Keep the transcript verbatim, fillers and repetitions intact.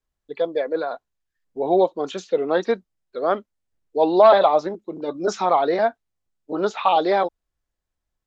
اللي كان بيعملها وهو في مانشستر يونايتد، تمام، والله العظيم كنا بنسهر عليها ونصحى عليها